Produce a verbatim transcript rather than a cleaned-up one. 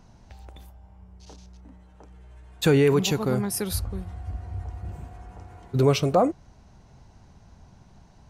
Все, я его он чекаю. Мастерскую. Ты думаешь, он там?